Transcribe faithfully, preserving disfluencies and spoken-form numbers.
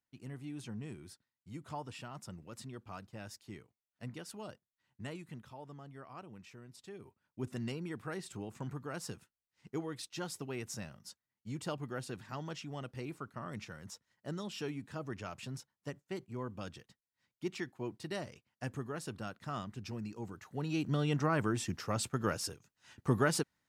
The interviews or news, you call the shots on what's in your podcast queue. And guess what? Now you can call them on your auto insurance too with the Name Your Price tool from Progressive. It works just the way it sounds. You tell Progressive how much you want to pay for car insurance, and they'll show you coverage options that fit your budget. Get your quote today at Progressive dot com to join the over twenty-eight million drivers who trust Progressive. Progressive.